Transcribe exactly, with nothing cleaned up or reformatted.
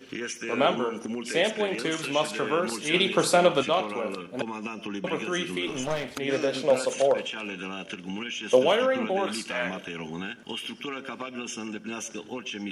Remember, sampling tubes must traverse eighty percent of the duct width and over three feet in length need additional support. The wiring board stack